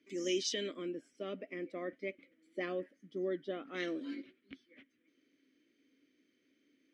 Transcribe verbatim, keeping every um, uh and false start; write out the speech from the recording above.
population on the subantarctic South Georgia Island.